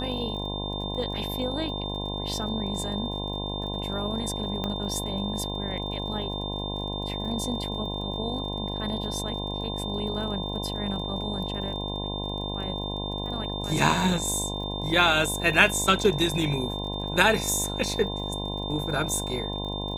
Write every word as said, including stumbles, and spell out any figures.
Wait, the, I feel like for some reason that the drone is going to be one of those things where it like turns into a bubble and kind of just like takes Lilo and puts her in a bubble and try to like fly, kind of like fly. Yes, yes, and that's such a Disney move. That is such a Disney move, and I'm scared.